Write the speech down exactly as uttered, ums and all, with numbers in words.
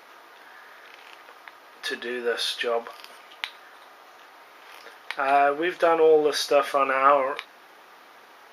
to do this job. Uh, we've done all this stuff on our